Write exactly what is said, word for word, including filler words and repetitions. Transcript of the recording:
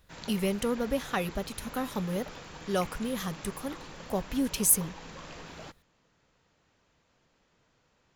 ইভেণ্টৰ বাবে শাৰী পাতি থকাৰ সময়ত লক্ষ্মীৰ হাত দুখন কঁপি উঠিছিল